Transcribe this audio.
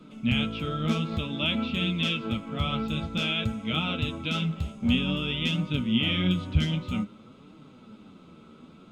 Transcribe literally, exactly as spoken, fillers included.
Natural selection is the process that got it done. Millions of years turned some